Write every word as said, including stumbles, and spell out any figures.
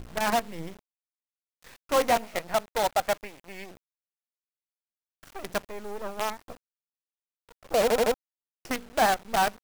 ด้านนี้ก็ยังเห็นทำตัวปกติดีใครจะไปรู้หรอว่าคิดแบบนั้น